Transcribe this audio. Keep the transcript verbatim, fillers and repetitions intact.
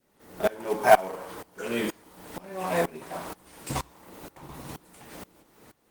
I have no power. Why do I have any power?